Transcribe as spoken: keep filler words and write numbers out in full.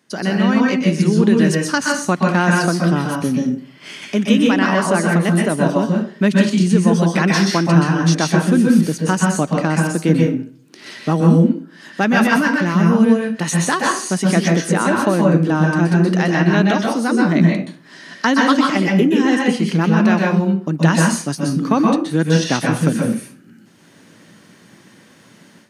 zu einer neuen Episode des Pass-Podcasts von Krafteln. Entgegen meiner Aussage von letzter Woche möchte ich diese Woche ganz spontan Staffel fünf des Pass-Podcasts beginnen. Warum? Weil mir auf einmal klar wurde, dass das, was ich als Spezialfolge geplant hatte, miteinander doch zusammenhängt. Also mache ich eine inhaltliche Klammer darum und das, was nun kommt, wird Staffel fünf.